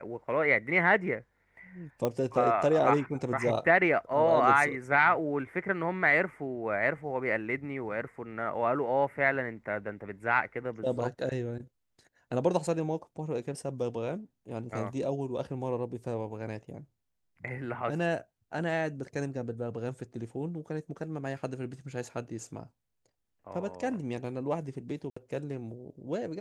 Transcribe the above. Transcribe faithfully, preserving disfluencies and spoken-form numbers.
وخلاص يعني الدنيا هاديه. فبتتريق عليك وانت راح بتزعق اتريق، على اه اقل قعد صوت. يزعق. والفكره ان هم عرفوا عرفوا هو بيقلدني، وعرفوا ان وقالوا اه فعلا انت ده انت بتزعق كده بالظبط. شبهك، ايوه أيوة. انا برضه حصل لي موقف مره كده بسبب بغبغان، يعني كانت اه. دي اول واخر مره اربي فيها بغبغانات يعني. ايه اللي حصل؟ انا انا قاعد بتكلم جنب البغبغان في التليفون، وكانت مكالمه معايا حد في البيت مش عايز حد يسمع. اه. فبتكلم يعني انا لوحدي في البيت وبتكلم و- وواقف